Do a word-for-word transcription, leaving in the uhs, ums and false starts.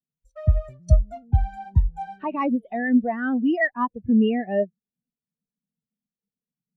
Hi guys, it's Erin Brown. We are at the premiere of